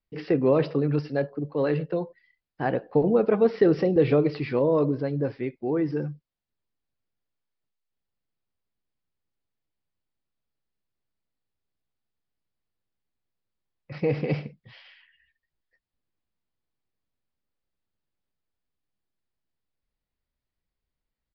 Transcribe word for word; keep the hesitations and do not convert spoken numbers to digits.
que você gosta, eu lembro você na época do colégio, então, cara, como é pra você? Você ainda joga esses jogos, ainda vê coisa?